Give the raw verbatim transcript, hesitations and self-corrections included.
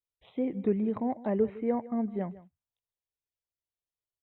C'est de l'Iran à l'océan Indien.